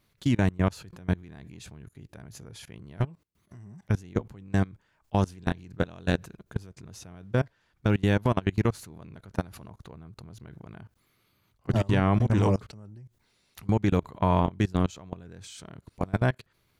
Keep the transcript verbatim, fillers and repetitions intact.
kívánja azt, hogy te megvilágíts mondjuk egy természetes fénnyel. Uh-huh. Ezért jobb, hogy nem az világít bele a el é dé közvetlenül a szemedbe, mert ugye vannak, akik rosszul vannak a telefonoktól, nem tudom, ez megvan-e. Hogy nem, ugye a mobilok, mobilok a bizonyos AMOLED-es panelek,